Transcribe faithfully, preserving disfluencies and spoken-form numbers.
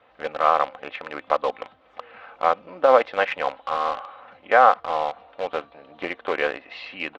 WinRAR или чем-нибудь подобным. А, ну, давайте начнем. А, я а, вот эта директория си